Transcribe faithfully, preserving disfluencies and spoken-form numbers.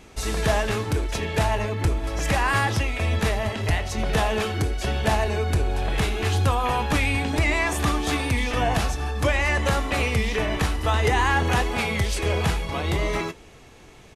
Тебя люблю, тебя люблю, скажи мне, я тебя люблю, тебя люблю. И что бы ни случилось в этом мире, твоя прописка в моей